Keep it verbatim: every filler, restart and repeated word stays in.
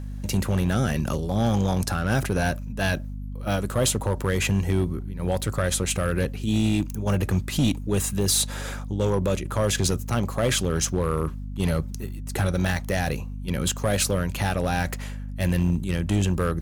nineteen twenty-nine, a long, long time after that, that uh, the Chrysler Corporation, who, you know, Walter Chrysler started it, he wanted to compete with this lower budget cars, because at the time Chryslers were, you know, it's kind of the Mac Daddy. You know, it was Chrysler and Cadillac, and then, you know, Duesenberg,